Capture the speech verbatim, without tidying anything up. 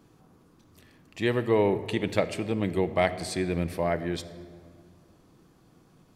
Do you ever go keep in touch with them and go back to see them in five years